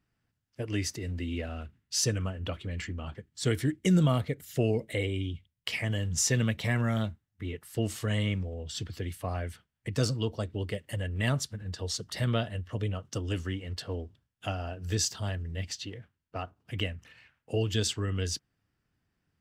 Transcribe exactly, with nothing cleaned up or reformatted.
at least in the uh, cinema and documentary market. So if you're in the market for a Canon cinema camera, be it full frame or Super thirty-five, it doesn't look like we'll get an announcement until September and probably not delivery until uh, this time next year. But again, all just rumors.